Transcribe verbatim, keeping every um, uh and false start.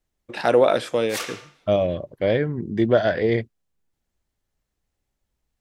متحروقة شوية كده. اه فاهم، دي بقى ايه؟